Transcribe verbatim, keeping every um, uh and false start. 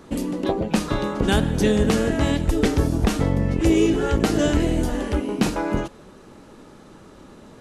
නටන නැටුම්